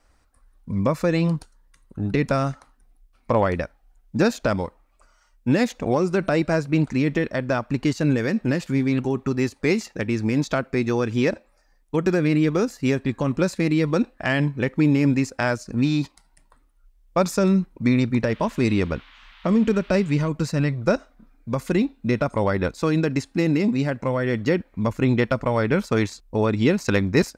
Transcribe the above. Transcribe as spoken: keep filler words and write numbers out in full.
buffering data provider. Just about. Next, once the type has been created at the application level, next we will go to this page, that is main start page over here. Go to the variables, here click on plus variable and let me name this as v person B D P type of variable. Coming to the type, we have to select the buffering data provider. So in the display name, we had provided jet buffering data provider. So it's over here, select this